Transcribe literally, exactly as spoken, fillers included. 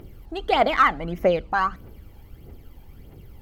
นี่แกได้อ่านแมนิเฟสปะ